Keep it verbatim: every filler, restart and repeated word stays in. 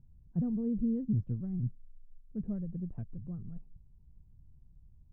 "I don't believe he is Mister Vrain," retorted the detective bluntly.